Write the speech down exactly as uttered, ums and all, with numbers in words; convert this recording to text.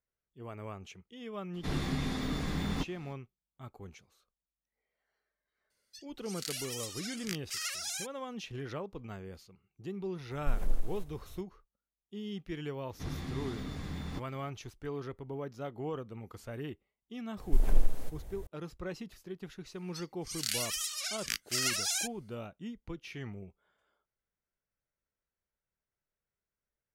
Иван Ивановичем и Иван Никитичем, чем он окончился. Утром это было в июле месяце. Иван Иванович лежал под навесом. День был жарок, воздух сух и переливался струями. Иван Иванович успел уже побывать за городом у косарей и на хуторе. Успел расспросить встретившихся мужиков и баб, откуда, куда и почему.